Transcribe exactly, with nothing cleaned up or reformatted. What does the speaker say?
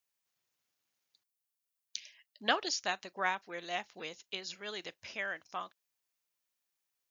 Notice that the graph we're left with is really the parent function.